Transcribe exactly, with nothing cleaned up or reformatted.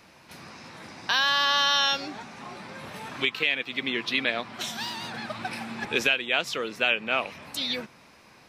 Um. We can if you give me your Gmail. Is that a yes or is that a no? Do you